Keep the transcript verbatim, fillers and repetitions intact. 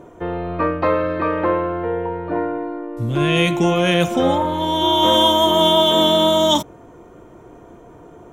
玫瑰花